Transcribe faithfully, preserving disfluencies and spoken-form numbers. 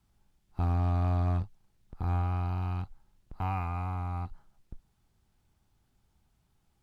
아, 아, 아.